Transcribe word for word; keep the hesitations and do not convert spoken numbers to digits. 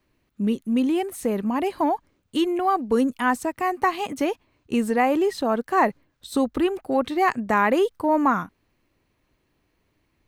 ᱢᱤᱫ ᱢᱤᱞᱤᱭᱚᱱ ᱥᱮᱨᱢᱟ ᱨᱮᱦᱚᱸ ᱤᱧ ᱱᱚᱶᱟ ᱵᱟᱹᱧ ᱟᱸᱥ ᱟᱠᱟᱱ ᱛᱟᱦᱮᱸᱜ ᱡᱮ ᱤᱥᱨᱟᱭᱮᱞᱤ ᱥᱚᱨᱠᱟᱨ ᱥᱩᱯᱨᱤᱢ ᱠᱳᱨᱴ ᱨᱮᱭᱟᱜ ᱫᱟᱲᱮᱭ ᱠᱚᱢᱟ ᱾